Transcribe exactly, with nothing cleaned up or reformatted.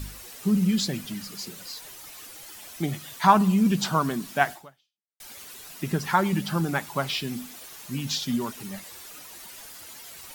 Who do you say Jesus is? I mean, how do you determine that question? Because how you determine that question leads to your connectedness.